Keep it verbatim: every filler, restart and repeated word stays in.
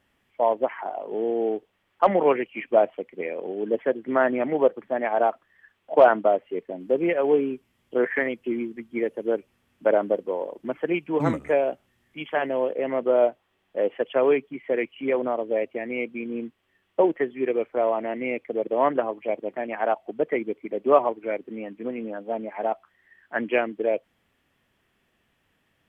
فاضحە و هەموو ڕۆژێکیش باسەکرێ و لەسەر زمانی هەموو بەرپرسانی عراق خۆیان باسیەکەن بەبێ ئەوەی ڕێشێنی پێویست بگیرێتە بەر بەرامبەر بەوە. مەسەلەی دوو هەم کە دیسانەوە ئێمە بە سەرچاوەیەکی سەرەکی ئەو ناڕەزایەتیانەیە بینین ئەو تەزویرە بەفراوانانەیە کە بەردەوام لە هەڵبژاردنەکانی عراق و بەتایبەتی لە دوا هەڵبژاردننی ئەنجومەنی میانزانی عراق ئەنجام درات